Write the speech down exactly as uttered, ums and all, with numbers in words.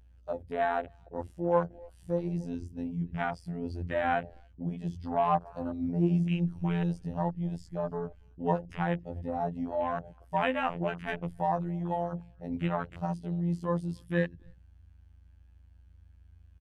of dad, or four phases that you pass through as a dad. We just dropped an amazing quiz to help you discover what type of dad you are, find out what type of father you are, and get our custom resources fit